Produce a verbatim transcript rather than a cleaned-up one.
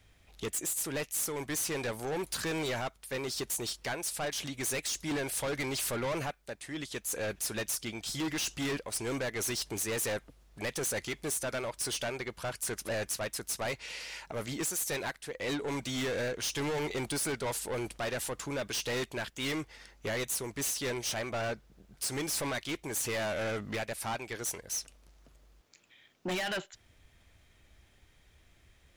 Jetzt ist zuletzt so ein bisschen der Wurm drin. Ihr habt, wenn ich jetzt nicht ganz falsch liege, sechs Spiele in Folge nicht verloren. Habt natürlich jetzt äh, zuletzt gegen Kiel gespielt. Aus Nürnberger Sicht ein sehr, sehr nettes Ergebnis da dann auch zustande gebracht, zu, äh, zwei zu zwei. Aber wie ist es denn aktuell um die äh, Stimmung in Düsseldorf und bei der Fortuna bestellt, nachdem ja jetzt so ein bisschen scheinbar, zumindest vom Ergebnis her, äh, ja der Faden gerissen ist? Naja, das